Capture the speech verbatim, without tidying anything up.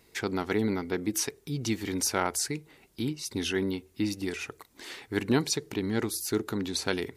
одновременно добиться и дифференциации, и снижения издержек. Вернемся к примеру с цирком Дю Солей.